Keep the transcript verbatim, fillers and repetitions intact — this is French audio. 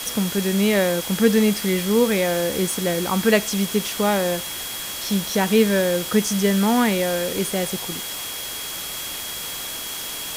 qu'on peut donner, euh, qu'on peut donner tous les jours et, euh, et c'est la, un peu l'activité de choix euh, qui, qui arrive euh, quotidiennement et, euh, et c'est assez cool.